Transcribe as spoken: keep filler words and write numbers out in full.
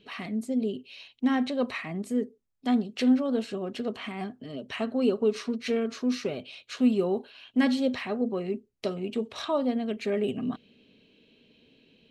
盘子里，那这个盘子，那你蒸肉的时候，这个盘呃排骨也会出汁、出水、出油，那这些排骨不于等于就泡在那个汁里了吗？